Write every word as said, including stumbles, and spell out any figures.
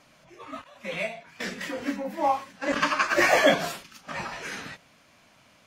给，你不服？